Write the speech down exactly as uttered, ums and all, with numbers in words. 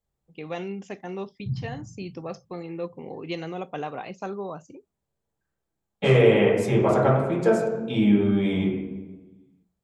que van sacando fichas y tú vas poniendo como llenando la palabra. ¿Es algo así? Eh, sí, vas sacando fichas y,